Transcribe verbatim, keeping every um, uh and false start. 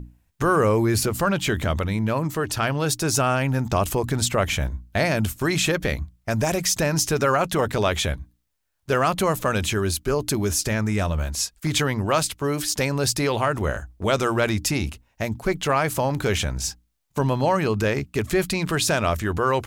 Burrow is a furniture company known for timeless design and thoughtful construction, and free shipping, and that extends to their outdoor collection. Their outdoor furniture is built to withstand the elements, featuring rust-proof stainless steel hardware, weather-ready teak, and quick-dry foam cushions. For Memorial Day, get fifteen percent off your Burrow